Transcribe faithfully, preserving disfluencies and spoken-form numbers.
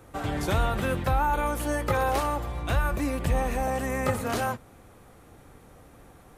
चांद तारों से कहो अभी ठहरे जरा।